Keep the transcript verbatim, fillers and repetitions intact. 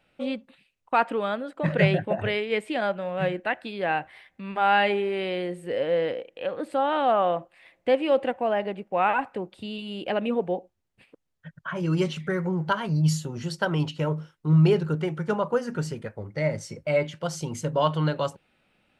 de quatro anos, comprei. Comprei esse ano, aí tá aqui já. Mas é, eu só. Teve outra colega de quarto que ela me roubou. Ah, eu ia te perguntar isso, justamente, que é um, um medo que eu tenho, porque uma coisa que eu sei que acontece é, tipo assim, você bota um negócio.